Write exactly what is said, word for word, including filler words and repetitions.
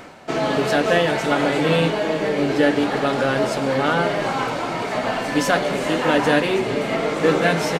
Objek wisata yang selama ini menjadi kebanggaan semua bisa dipelajari dengan